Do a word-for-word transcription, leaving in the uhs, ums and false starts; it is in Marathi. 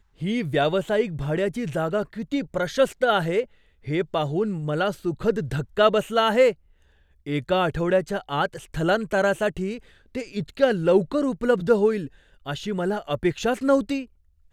ही व्यावसायिक भाड्याची जागा किती प्रशस्त आहे हे पाहून मला सुखद धक्का बसला आहे. एका आठवड्याच्या आत स्थलांतरासाठी ते इतक्या लवकर उपलब्ध होईल अशी मला अपेक्षाच नव्हती!